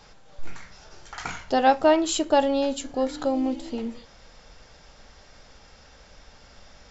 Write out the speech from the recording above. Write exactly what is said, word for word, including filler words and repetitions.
тараканище корнея чуковского мультфильм